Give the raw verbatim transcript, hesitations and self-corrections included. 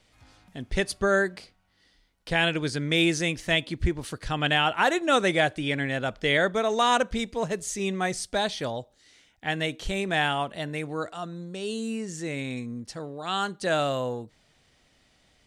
and Pittsburgh. Canada was amazing. Thank you, people, for coming out. I didn't know they got the internet up there, but a lot of people had seen my special, and they came out, and they were amazing. Toronto.